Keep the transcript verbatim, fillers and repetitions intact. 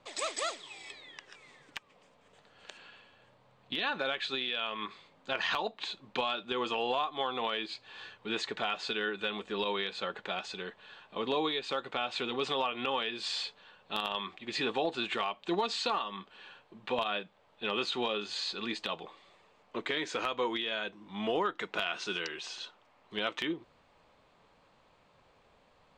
Yeah, that actually um, that helped, but there was a lot more noise with this capacitor than with the low E S R capacitor. Uh, with low E S R capacitor, there wasn't a lot of noise. Um, you can see the voltage drop. There was some, but you know, this was at least double. Okay, so how about we add more capacitors? We have two.